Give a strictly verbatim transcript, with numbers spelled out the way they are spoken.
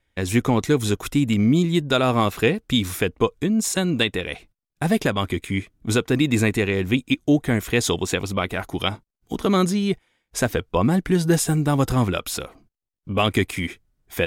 À ce compte-là vous a coûté des milliers de dollars en frais, puis vous ne faites pas une scène d'intérêt. Avec la Banque Q, vous obtenez des intérêts élevés et aucun frais sur vos services bancaires courants. Autrement dit, ça fait pas mal plus de scènes dans votre enveloppe, ça. Banque Q. Faites